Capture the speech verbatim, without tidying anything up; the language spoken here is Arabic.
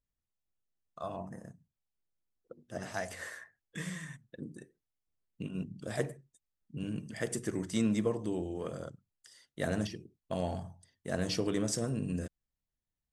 اه يعني ده حاجة. مم. حتة مم. حتة الروتين دي برضو، آه، يعني انا ش... اه يعني انا شغلي مثلا